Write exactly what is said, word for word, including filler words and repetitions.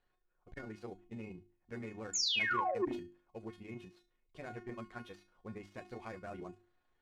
apparently so inane, there may lurk an ideal ambition of which the ancients cannot have been unconscious when they set so high a value on